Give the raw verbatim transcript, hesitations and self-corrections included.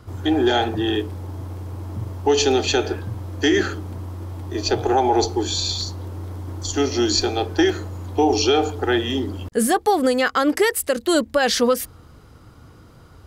Фінляндії. Хоче навчати тих, і ця програма розповсюджується на тих, хто вже в країні. Заповнення анкет стартує першого